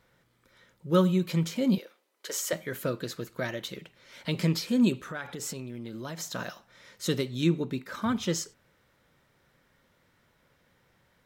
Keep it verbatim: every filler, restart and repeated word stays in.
Will you continue to set your focus with gratitude and continue practicing your new lifestyle so that you will be conscious